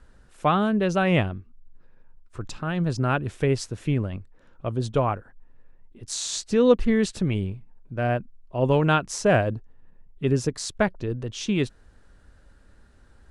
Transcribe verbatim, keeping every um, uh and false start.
Fond as I am, for time has not effaced the feeling of his daughter, it still appears to me that, although not said, it is expected that she is